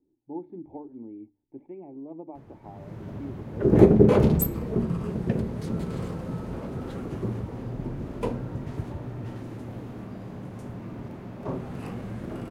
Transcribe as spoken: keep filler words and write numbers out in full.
most importantly, the thing I love about Sahara is